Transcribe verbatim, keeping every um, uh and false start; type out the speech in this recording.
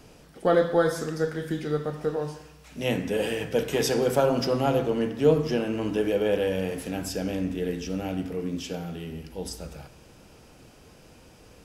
Quale può essere un sacrificio da parte vostra? Niente, perché se vuoi fare un giornale come il Diogene non devi avere finanziamenti regionali, provinciali o statali.